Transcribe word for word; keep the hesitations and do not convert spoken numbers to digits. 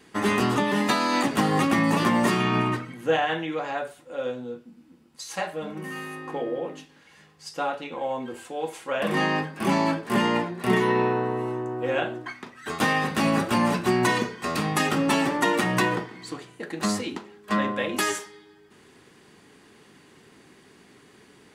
Then you have a seventh chord starting on the fourth fret. Yeah. So here you can see play bass.